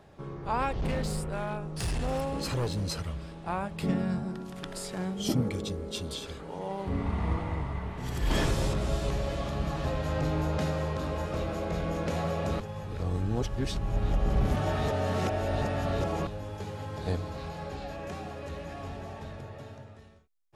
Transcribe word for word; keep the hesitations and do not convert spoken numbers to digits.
사라진 사람, 숨겨진 진실.